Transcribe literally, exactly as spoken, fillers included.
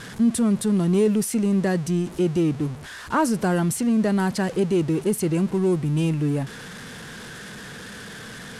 ntụ ntụ nọ n'elu silinda dị edo edo. Azụtara m silinda na-acha edo edo esere mkpụrụ obi n'elu ya.